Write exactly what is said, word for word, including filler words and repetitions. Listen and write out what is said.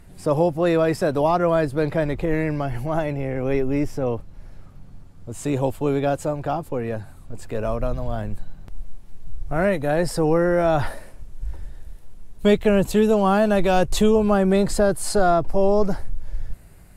So hopefully, like I said, the water line's been kind of carrying my line here lately, so let's see, hopefully we got something caught for you. Let's get out on the line. All right, guys, so we're uh, making it through the line. I got two of my mink sets uh, pulled.